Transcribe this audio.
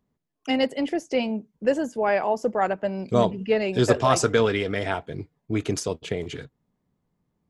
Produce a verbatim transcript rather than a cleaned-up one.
And it's interesting. This is why I also brought up in well, the beginning. There's a possibility like, it may happen. We can still change it.